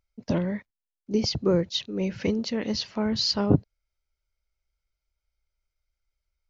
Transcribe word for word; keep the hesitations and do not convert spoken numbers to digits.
In winter, these birds may venture as far south